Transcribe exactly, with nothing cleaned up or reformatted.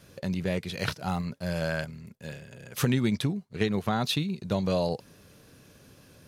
En die wijk is echt aan uh, uh, vernieuwing toe, renovatie. Dan wel